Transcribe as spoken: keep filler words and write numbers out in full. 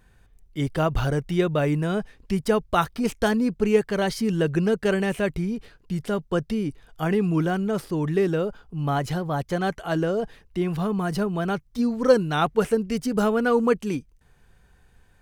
एका भारतीय बाईनं तिच्या पाकिस्तानी प्रियकराशी लग्न करण्यासाठी तिचा पती आणि मुलांना सोडलेलं माझ्या वाचनात आलं तेव्हा माझ्या मनात तीव्र नापसंतीची भावना उमटली.